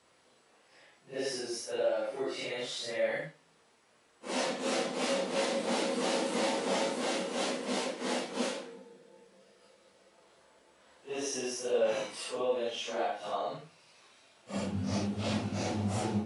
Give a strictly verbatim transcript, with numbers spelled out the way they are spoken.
This is the fourteen inch snare. This is the twelve inch trap tom.